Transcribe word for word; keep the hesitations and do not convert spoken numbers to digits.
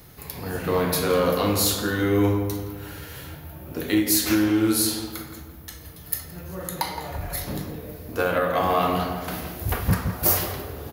We're going to unscrew the eight screws that are on